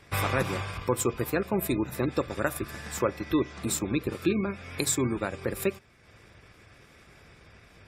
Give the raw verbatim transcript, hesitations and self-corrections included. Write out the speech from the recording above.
Farraya, por su especial configuración topográfica, su altitud y su microclima, es un lugar perfecto